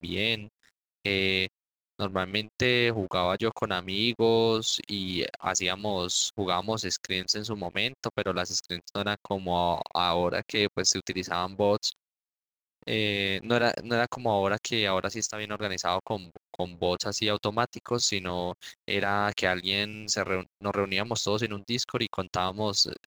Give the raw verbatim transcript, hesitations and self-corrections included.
bien. Eh, Normalmente jugaba yo con amigos y hacíamos, jugábamos scrims en su momento, pero las scrims no eran como ahora que pues se utilizaban bots. Eh, no era, no era como ahora que ahora sí está bien organizado con, con bots así automáticos, sino era que alguien se reu- nos reuníamos todos en un Discord y contábamos